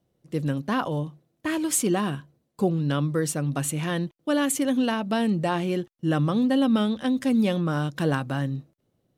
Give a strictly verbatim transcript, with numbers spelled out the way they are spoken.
ng tao, talo sila. Kung numbers ang basehan, wala silang laban dahil lamang na lamang ang kanyang mga kalaban.